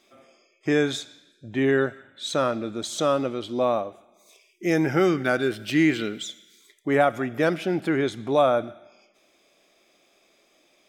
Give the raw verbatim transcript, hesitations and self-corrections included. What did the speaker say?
his dear Son, or the Son of his love, in whom, that is Jesus, we have redemption through his blood,